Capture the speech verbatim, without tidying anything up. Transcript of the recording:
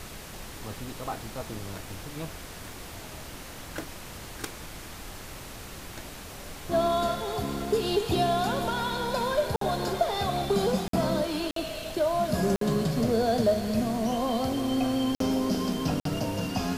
Mời quý vị các bạn chúng ta cùng thưởng thức nhé.